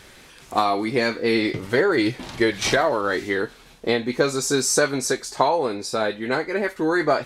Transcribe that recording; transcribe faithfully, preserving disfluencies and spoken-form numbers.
Uh, we have a very good shower right here. And because this is seven six tall inside, you're not going to have to worry about